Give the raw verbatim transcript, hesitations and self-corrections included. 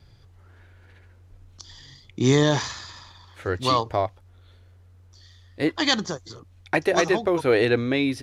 Yeah. For a cheap well, pop. It, I gotta tell you something. I did, I did both of it. It amazed,